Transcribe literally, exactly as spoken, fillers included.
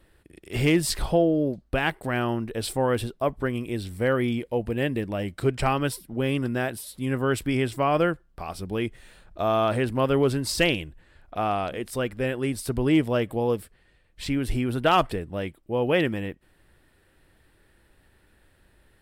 his whole background as far as his upbringing is very open-ended. Like, could Thomas Wayne in that universe be his father? Possibly. Uh, his mother was insane. Uh, it's like, then it leads to believe, like, well, if she was, he was adopted. Like, well, wait a minute.